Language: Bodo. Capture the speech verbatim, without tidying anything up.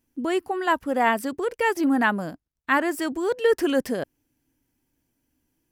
बै कमलाफोरा जोबोद गाज्रि मोनामो आरो जोबोद लोथो लोथो।